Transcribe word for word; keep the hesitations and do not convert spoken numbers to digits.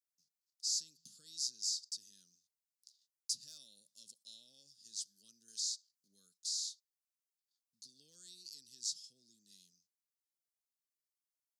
Sing praises to him. Tell of all his wondrous works. Glory in his holy name.